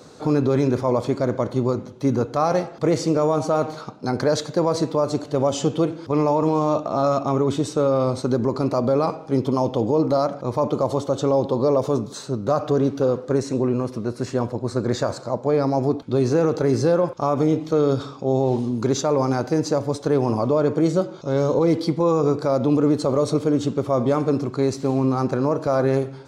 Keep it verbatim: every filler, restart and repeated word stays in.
Cum ne dorim, de fapt, la fiecare partidă tare, pressing avansat, ne-am creat și câteva situații, câteva șuturi. Până la urmă am reușit să, să deblocăm tabela printr-un autogol, dar faptul că a fost acel autogol a fost datorită pressingului nostru de sus și i-am făcut să greșească. Apoi am avut doi zero, trei zero, a venit o greșeală, o neatenție, a fost trei unu. A doua repriză, o echipă ca Dumbrăvița, vreau să-l felicit pe Fabian pentru că este un antrenor care